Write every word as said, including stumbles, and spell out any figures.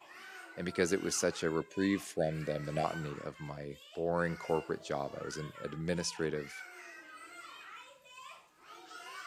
And because it was such a reprieve from the monotony of my boring corporate job, I was an administrative